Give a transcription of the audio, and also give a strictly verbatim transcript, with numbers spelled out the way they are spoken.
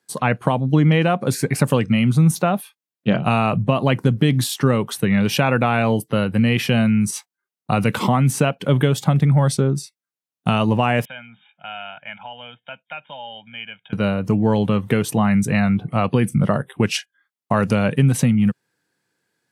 I probably made up, except for like names and stuff. Yeah. Uh, but like the big strokes, the, you know, the Shatter Dials, the the nations, uh, the concept of ghost hunting horses, uh, Leviathans, uh, and Hollows. That that's all native to the the world of Ghostlines and uh, Blades in the Dark, which are the in the same universe.